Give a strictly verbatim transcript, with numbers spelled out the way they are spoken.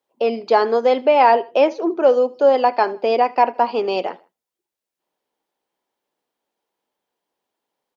El llano del Beal es un producto de la cantera cartagenera.